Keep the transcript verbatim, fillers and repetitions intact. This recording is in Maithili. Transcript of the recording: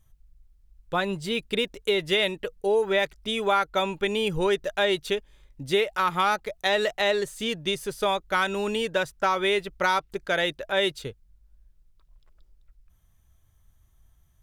पञ्जीकृत एजेण्ट ओ व्यक्ति वा कम्पनी होइत अछि जे अहाँक एल.एल.सी. दिससँ कानूनी दस्तावेज प्राप्त करैत अछि।